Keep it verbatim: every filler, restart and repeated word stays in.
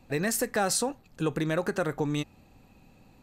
En este caso, lo primero que te recomiendo